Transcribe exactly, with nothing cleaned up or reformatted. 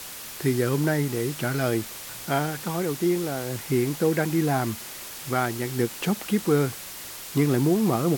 Thì giờ hôm nay để trả lời à, câu hỏi đầu tiên là hiện tôi đang đi làm và nhận được JobKeeper nhưng lại muốn mở một